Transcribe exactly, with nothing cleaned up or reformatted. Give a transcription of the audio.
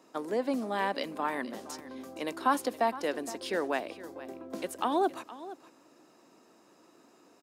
a living lab environment in a cost-effective and secure way. It's all a